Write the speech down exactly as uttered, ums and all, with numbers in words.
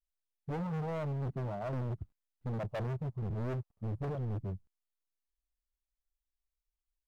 Yo no voy a admitir a alguien que me parece sonreír ligeramente.